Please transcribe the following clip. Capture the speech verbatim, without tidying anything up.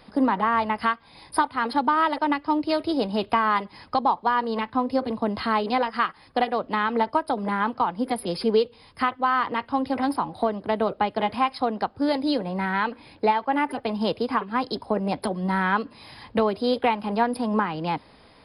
ขึ้นมาได้นะคะสอบถามชาวบ้านแล้วก็นักท่องเที่ยวที่เห็นเหตุการณ์ก็บอกว่ามีนักท่องเที่ยวเป็นคนไทยเนี่ยแหละค่ะกระโดดน้ำแล้วก็จมน้ำก่อนที่จะเสียชีวิตคาดว่านักท่องเที่ยวทั้งสองคนกระโดดไปกระแทกชนกับเพื่อนที่อยู่ในน้ำแล้วก็น่าจะเป็นเหตุที่ทำให้อีกคนเนี่ยจมน้ำโดยที่แกรนด์แคนยอนเชียงใหม่เนี่ย